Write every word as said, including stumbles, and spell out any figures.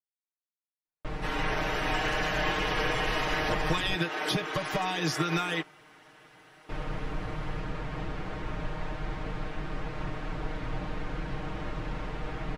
A play that typifies the night.